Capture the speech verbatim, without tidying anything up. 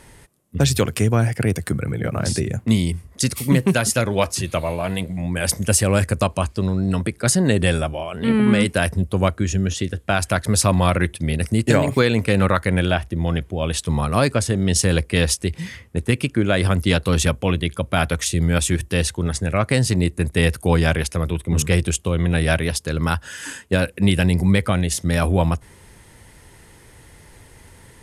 Tai sitten jollekin ei vaan ehkä riitä kymmenen miljoonaa, en tiedä. Niin. Sitten kun mietitään sitä Ruotsia tavallaan, niin mun mielestä mitä siellä on ehkä tapahtunut, niin on pikkasen edellä vaan niin kuin mm. meitä. Että nyt on vaan kysymys siitä, että päästäänkö me samaan rytmiin. Että niiden niin kuin elinkeinorakenne lähti monipuolistumaan aikaisemmin selkeästi. Ne teki kyllä ihan tietoisia politiikkapäätöksiä myös yhteiskunnassa. Ne rakensi niiden T and K-järjestelmää, tutkimuskehitystoiminnan järjestelmää ja niitä niin kuin mekanismeja huomattiin.